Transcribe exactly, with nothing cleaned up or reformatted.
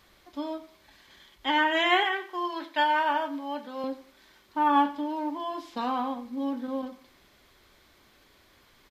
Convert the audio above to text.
Tu ellenkustámodott, hátul hosszabodott.